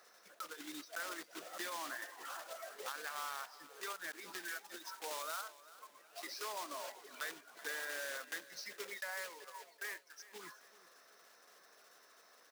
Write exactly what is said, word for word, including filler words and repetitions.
del Ministero dell'Istruzione alla sezione rigenerazione scuola ci sono venticinquemila euro per ciascun